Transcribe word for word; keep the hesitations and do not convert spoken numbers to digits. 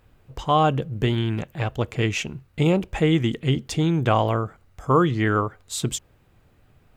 Podbean application and pay the eighteen dollars per year subscription.